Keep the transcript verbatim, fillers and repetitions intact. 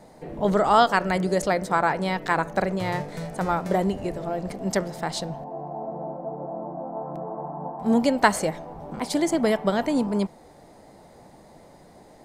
Overall karena juga selain suaranya, karakternya, sama berani gitu kalau in terms of fashion. Mungkin tas ya. Actually saya banyak banget ya nyimpen